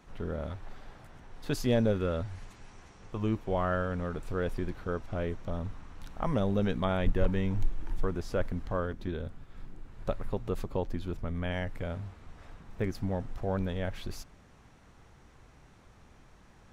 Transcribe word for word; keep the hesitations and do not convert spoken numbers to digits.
after uh, twist the end of the the loop wire in order to thread through the curb pipe. Um, I'm going to limit my dubbing for the second part due to technical difficulties with my Mac. Uh, I think it's more important that you actually